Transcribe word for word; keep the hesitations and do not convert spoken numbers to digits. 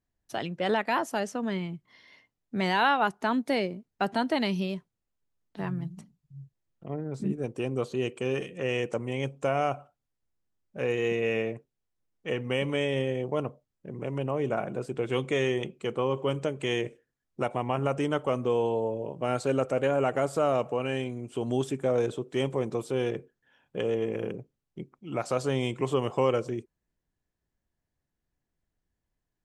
O sea, limpiar la casa, eso me, me daba bastante, bastante energía, realmente. Ah, bueno, sí, te entiendo, sí, es que eh, también está eh, el meme, bueno, el meme no, y la, la situación que, que todos cuentan que las mamás latinas cuando van a hacer las tareas de la casa ponen su música de sus tiempos, entonces eh, las hacen incluso mejor así.